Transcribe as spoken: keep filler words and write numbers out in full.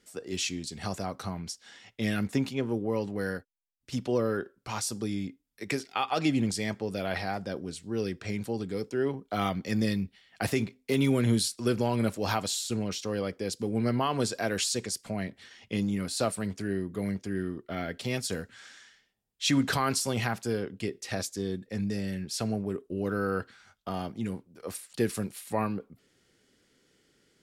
issues and health outcomes. And I'm thinking of a world where people are possibly, because I'll give you an example that I had that was really painful to go through. Um, and then I think anyone who's lived long enough will have a similar story like this. But when my mom was at her sickest point and, you know, suffering through, going through uh, cancer, she would constantly have to get tested. And then someone would order, um, you know, different farm